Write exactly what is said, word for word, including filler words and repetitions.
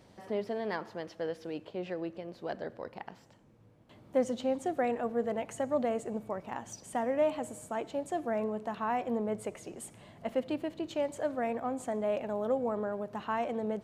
News and announcements for this week. Here's your weekend's weather forecast. There's a chance of rain over the next several days in the forecast. Saturday has a slight chance of rain with the high in the mid sixties. A fifty fifty chance of rain on Sunday and a little warmer with the high in the mid